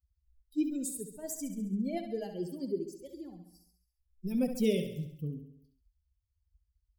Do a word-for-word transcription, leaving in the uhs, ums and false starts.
qui veut se passer des lumières de la raison et de l'expérience. La matière, dit-on,